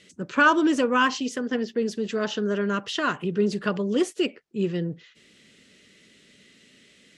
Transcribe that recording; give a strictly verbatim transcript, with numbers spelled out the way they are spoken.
The problem is that Rashi sometimes brings midrashim that are not pshat. He brings you Kabbalistic even